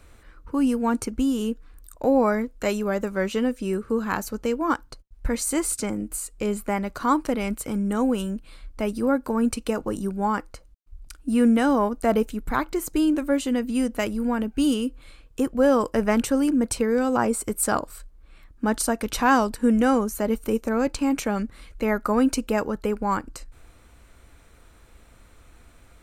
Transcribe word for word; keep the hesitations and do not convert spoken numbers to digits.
who you want to be, or that you are the version of you who has what they want. Persistence is then a confidence in knowing that you are going to get what you want. You know that if you practice being the version of you that you want to be, it will eventually materialize itself. Much like a child who knows that if they throw a tantrum, they are going to get what they want.